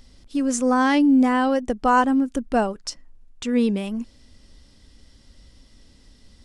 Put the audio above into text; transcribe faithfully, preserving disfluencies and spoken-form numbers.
He was lying now at the bottom of the boat, dreaming.